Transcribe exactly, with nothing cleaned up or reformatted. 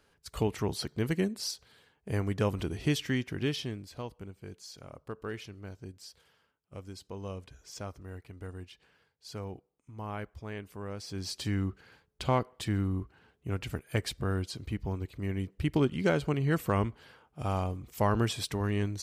its cultural significance, and we delve into the history, traditions, health benefits, uh, preparation methods of this beloved South American beverage. So my plan for us is to talk to, you know, different experts and people in the community, people that you guys want to hear from, um, farmers, historians,